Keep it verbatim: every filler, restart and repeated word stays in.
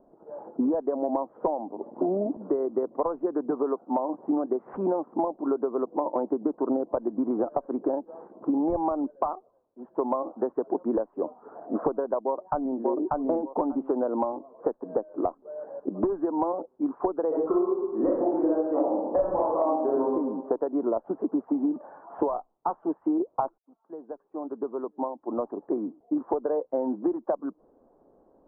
il y a des moments sombres où des, des projets de développement, sinon des financements pour le développement, ont été détournés par des dirigeants africains qui n'émanent pas justement de ces populations. Il faudrait d'abord annuler inconditionnellement cette dette-là. Deuxièmement, il faudrait que les populations importantes de nos pays, c'est-à-dire la société civile, soient associées à toutes les actions de développement pour notre pays. Il faudrait un véritable